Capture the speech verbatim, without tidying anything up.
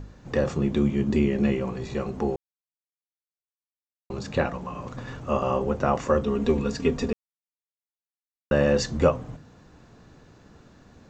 Definitely do your D N A on this young bull, on his catalog. Uh, without further ado, let's get to this. Let's go.